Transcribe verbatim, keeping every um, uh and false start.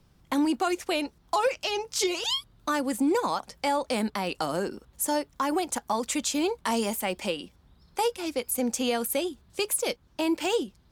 And we both went, O M G? I was not L M A O, so I went to Ultratune ASAP. They gave it some T L C, fixed it, N P.